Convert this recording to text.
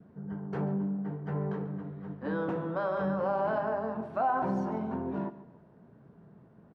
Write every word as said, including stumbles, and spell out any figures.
In my life I've seen